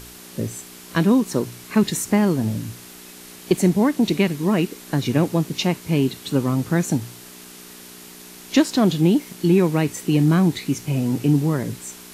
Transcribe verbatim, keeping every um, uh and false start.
this, and also how to spell the name. It's important to get it right, as you don't want the cheque paid to the wrong person. Just underneath, Leo writes the amount he's paying in words.